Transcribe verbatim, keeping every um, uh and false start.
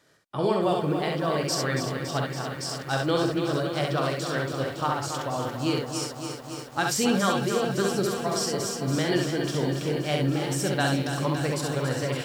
I want to welcome Agile X R M to the podcast. I've known the people at Agile X R M for the past twelve years. I've seen how their business process management tool can add massive value to complex organizations.